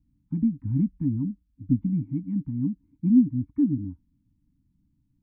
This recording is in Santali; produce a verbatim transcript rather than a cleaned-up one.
ᱟᱹᱰᱤ ᱜᱷᱟᱹᱲᱤᱡ ᱛᱟᱭᱚᱢ ᱵᱤᱡᱽᱞᱤ ᱦᱮᱡ ᱮᱱ ᱛᱟᱭᱚᱢ ᱤᱧᱤᱧ ᱨᱟᱹᱥᱠᱟᱹ ᱞᱮᱱᱟ।